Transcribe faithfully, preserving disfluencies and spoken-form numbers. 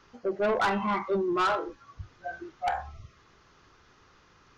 the goal I had in mind.